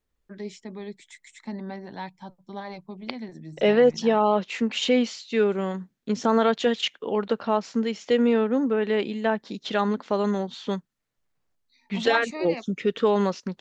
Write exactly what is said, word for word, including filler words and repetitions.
Burada işte böyle küçük küçük hani mezeler, tatlılar yapabiliriz biz de Evet evden. ya, çünkü şey istiyorum. İnsanlar aç aç orada kalsın da istemiyorum. Böyle illaki ikramlık falan olsun. O zaman Güzel de şöyle olsun, kötü olmasın